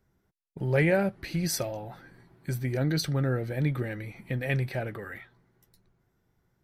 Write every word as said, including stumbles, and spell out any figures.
Leah Peasall is the youngest winner of any Grammy in any category.